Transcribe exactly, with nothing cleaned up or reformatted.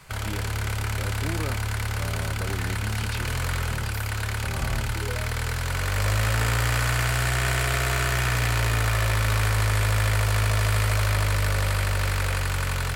Температура а, довольно убедительная.